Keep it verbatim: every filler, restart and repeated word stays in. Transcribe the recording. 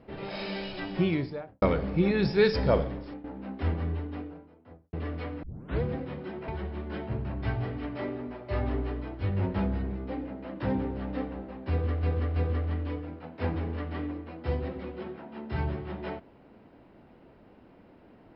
He used that color. He used this color.